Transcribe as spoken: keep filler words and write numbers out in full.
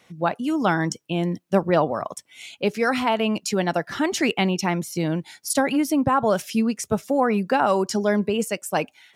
what you learned in the real world. If you're heading to another country anytime soon, start using Babbel a few weeks before you go to learn basics like